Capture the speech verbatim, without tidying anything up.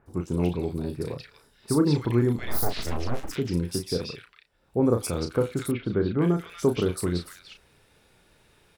возбуждено уголовное дело. Сегодня мы поговорим с Димитром Сербой. Он расскажет, как чувствует себя ребенок, что происходит